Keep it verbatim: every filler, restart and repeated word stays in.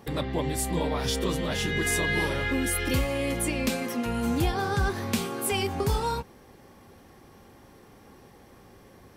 Напомнить снова, что значит быть собой. Встретит меня тепло.